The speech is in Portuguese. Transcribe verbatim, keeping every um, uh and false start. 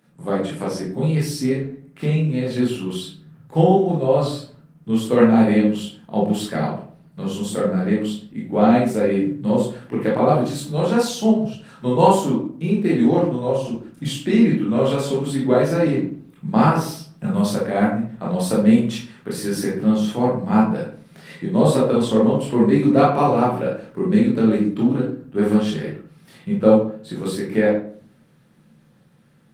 vai te fazer conhecer quem é Jesus. Como nós nos tornaremos ao buscá-lo? Nós nos tornaremos iguais a Ele. Nós, porque a palavra diz que nós já somos. No nosso interior, no nosso espírito, nós já somos iguais a Ele. Mas a nossa carne, a nossa mente precisa ser transformada. E nós a transformamos por meio da palavra, por meio da leitura do Evangelho. Então, se você quer